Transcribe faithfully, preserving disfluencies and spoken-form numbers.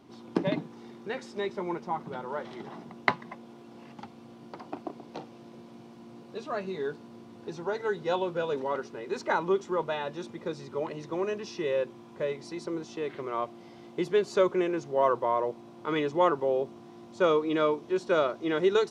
Okay? Next snakes I want to talk about are right here. This right here is a regular yellow belly water snake. This guy looks real bad just because he's going he's going into shed. Okay, you can see some of the shed coming off. He's been soaking in his water bottle. I mean his water bowl. So, you know, just uh, you know, he looks